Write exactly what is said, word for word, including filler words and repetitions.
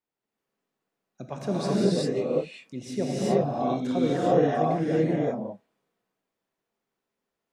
À partir de cette année, il s'y rendra et y travaillera régulièrement.